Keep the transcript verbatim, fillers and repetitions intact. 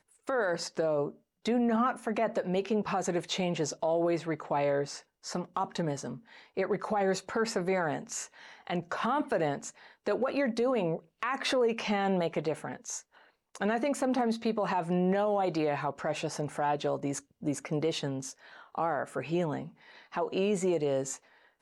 First, though, do not forget that making positive changes always requires some optimism. It requires perseverance and confidence that what you're doing actually can make a difference. And I think sometimes people have no idea how precious and fragile these, these conditions are for healing, how easy it is